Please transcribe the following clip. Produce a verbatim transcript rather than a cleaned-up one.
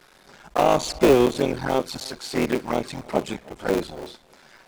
are skills in how to succeed at writing project proposals.